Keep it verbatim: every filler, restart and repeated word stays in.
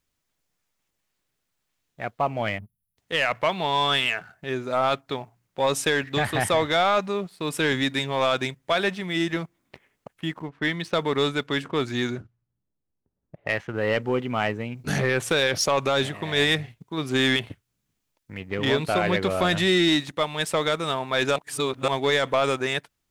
É a pamonha. É a pamonha, exato. Pode ser doce ou salgado, sou servido enrolado em palha de milho, fico firme e saboroso depois de cozido. Essa daí é boa demais, hein? Essa é saudade de comer, inclusive. Me deu E eu não sou vontade muito fã agora. de, de pamonha salgada, não, mas ela que sou- dá uma goiabada dentro.